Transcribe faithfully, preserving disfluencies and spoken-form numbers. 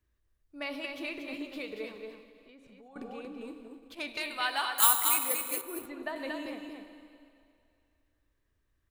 ਮੈਂ ਇਹ ਖੇਡ ਨਹੀਂ ਖੇਡ ਰਿਹਾ। ਇਸ ਬੋਰਡ ਗੇਮ ਨੂੰ ਖੇਡਣ ਵਾਲਾ ਆਖਰੀ ਵਿਅਕਤੀ ਹੁਣ ਜ਼ਿੰਦਾ ਨਹੀਂ ਹੈ।